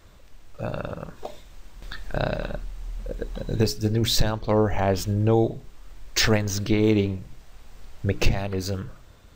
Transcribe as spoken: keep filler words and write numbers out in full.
uh, uh, this the new sampler has no transgating mechanism